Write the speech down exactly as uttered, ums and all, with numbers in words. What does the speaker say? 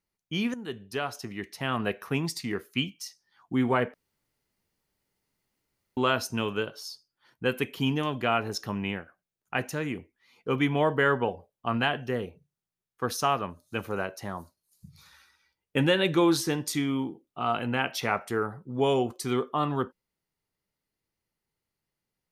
Even the dust of your town that clings to your feet, we wipe. Nevertheless, know this, that the kingdom of God has come near. I tell you, it will be more bearable on that day for Sodom than for that town. And then it goes into, uh, in that chapter, woe to the unrepentant.